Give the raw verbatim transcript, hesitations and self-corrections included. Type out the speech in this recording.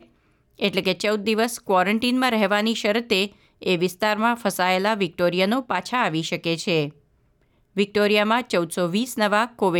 એટલે કે ચૌદ દિવસ ક્વોરન્ટીનમાં રહેવાની શરતે એ વિસ્તારમાં ફસાયેલા વિક્ટોરિયનો પાછા આવી શકે છે. વિક્ટોરિયામાં ચૌદસો વીસ નવા કોવિડ